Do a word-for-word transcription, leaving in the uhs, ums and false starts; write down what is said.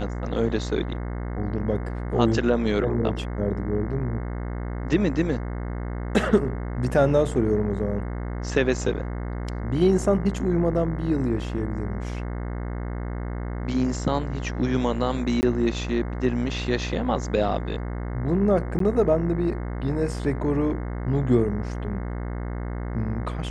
Ben sana öyle söyleyeyim. Olur bak. Hatırlamıyorum da. Çıkardı, gördün mü? Değil mi, değil mi? Bir tane daha soruyorum o zaman. Seve seve. Bir insan hiç uyumadan bir yıl yaşayabilirmiş. Bir insan hiç uyumadan bir yıl yaşayabilirmiş. Yaşayamaz be abi. Bunun hakkında da ben de bir Guinness rekorunu görmüştüm. Hmm, Kaç